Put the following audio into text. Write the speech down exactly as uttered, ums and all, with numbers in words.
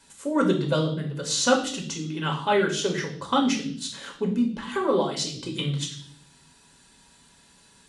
for the development of a substitute in a higher social conscience would be paralyzing to industry.